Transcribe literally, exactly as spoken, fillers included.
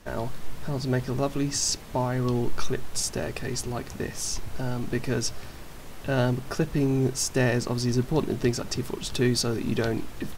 Now, how to make a lovely spiral clipped staircase like this, um, because um, clipping stairs obviously is important in things like Team Fortress two, so that you don't, if